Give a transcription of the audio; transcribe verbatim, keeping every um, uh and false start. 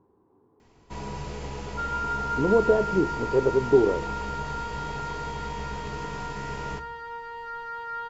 Ну вот и отлично, когда ты дура.